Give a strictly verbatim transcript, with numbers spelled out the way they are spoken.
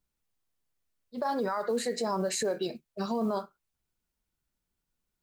一般女二都是这样的设定。然后呢，